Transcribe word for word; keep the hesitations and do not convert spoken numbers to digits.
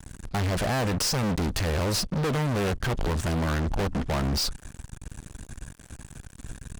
I have added some details, but only a couple of them are important ones.